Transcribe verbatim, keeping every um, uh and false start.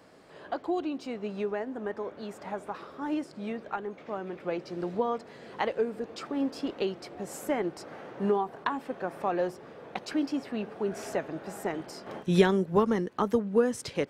According to the U N, the Middle East has the highest youth unemployment rate in the world at over twenty-eight percent. North Africa follows at twenty-three point seven percent. Young women are the worst hit